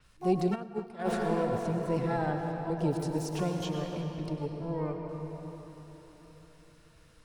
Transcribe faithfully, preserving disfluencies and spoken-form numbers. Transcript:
They do not look careful the things they have, or give to the stranger in pitiable poor.